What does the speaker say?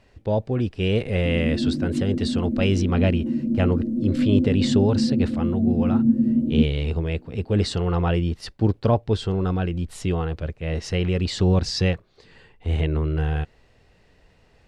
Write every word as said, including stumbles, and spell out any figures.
Popoli che eh, sostanzialmente sono paesi magari che hanno infinite risorse, che fanno gola e, come, e quelle sono una maledizione, purtroppo sono una maledizione, perché se hai le risorse eh, non...